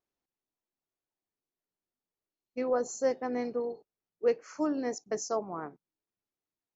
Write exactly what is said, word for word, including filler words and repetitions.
He was shaken into wakefulness by someone.